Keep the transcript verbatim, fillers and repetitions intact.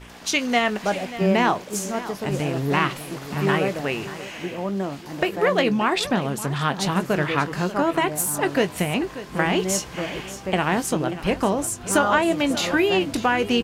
watching them again, melt and they laugh maniacally. But really, marshmallows and hot chocolate or hot cocoa, that's a good thing, right? And I also love pickles. So I am intrigued by the